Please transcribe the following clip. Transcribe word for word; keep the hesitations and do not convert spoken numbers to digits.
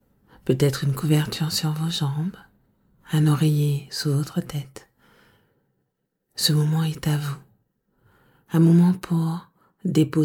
Peut-être une couverture sur vos jambes, un oreiller sous votre tête. Ce moment est à vous, un moment pour déposer